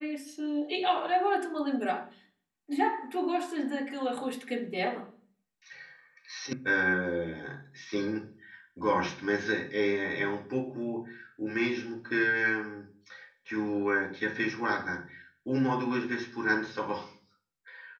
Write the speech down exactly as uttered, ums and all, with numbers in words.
Esse e olha, agora estou-me a lembrar, já tu gostas daquele arroz de cabidela? Si- ah, sim, gosto, mas é, é é um pouco o mesmo que, que, o, ah, que a feijoada. Uma ou duas vezes por ano só.